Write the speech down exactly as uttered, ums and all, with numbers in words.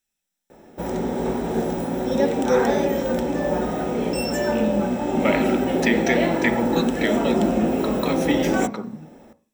Vậy thì thì thì cũng có kiểu là cũng coi phim, mình cũng